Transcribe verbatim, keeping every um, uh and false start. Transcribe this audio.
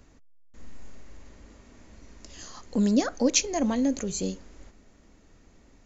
у меня очень нормально друзей